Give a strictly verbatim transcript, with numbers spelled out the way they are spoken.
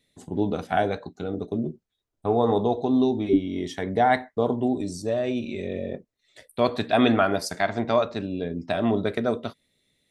في ردود افعالك والكلام ده كله. هو الموضوع كله بيشجعك برضو ازاي آه، تقعد تتأمل مع نفسك. عارف انت وقت ال- التأمل ده كده، وتاخد